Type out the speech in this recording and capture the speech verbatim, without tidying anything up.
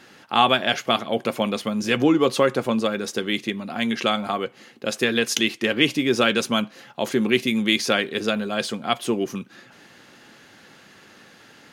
Aber er sprach auch davon, dass man sehr wohl überzeugt davon sei, dass der Weg, den man eingeschlagen habe, dass der letztlich der richtige sei, dass man auf dem richtigen Weg sei, seine Leistung abzurufen.